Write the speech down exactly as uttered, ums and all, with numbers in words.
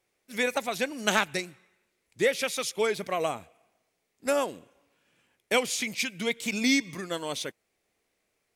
Não deveria estar fazendo nada, hein? Deixa essas coisas para lá. Não. É o sentido do equilíbrio na nossa vida.